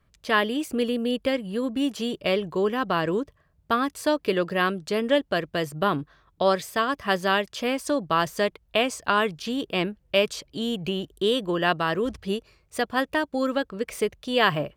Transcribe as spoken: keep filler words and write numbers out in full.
चालीस millimetre you B G L गोला बारूद, पाँच सौ किलोग्राम जनरल परपज़ बम और सात हज़ार छह सौ बासठ S R G M H E D A गोला बारूद भी सफलतापूर्वक विकसित किया है।